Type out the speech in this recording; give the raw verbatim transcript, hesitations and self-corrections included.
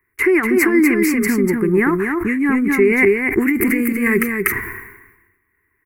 최영철님 신청곡은요. 윤형주의 우리들의 이야기.